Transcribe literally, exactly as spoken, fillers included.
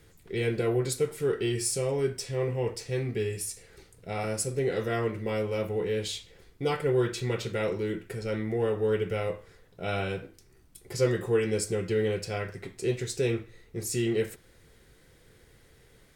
And uh, we'll just look for a solid Town Hall ten base, uh, something around my level-ish. I'm not going to worry too much about loot because I'm more worried about, because uh, I'm recording this, you know, doing an attack. It's interesting in seeing if